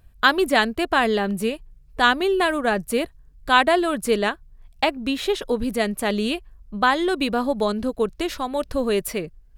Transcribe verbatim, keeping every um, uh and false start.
আমি জানতে পারলাম যে তামিলনাড়ু রাজ্যের কাডালোর জেলা এক বিশেষ অভিযান চালিয়ে বাল্যবিবাহ বন্ধ করতে সমর্থ হয়েছে।